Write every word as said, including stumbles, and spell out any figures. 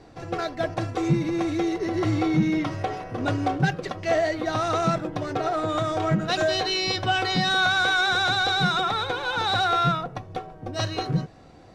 नगट दी मन नच के यार मनावण कंजरी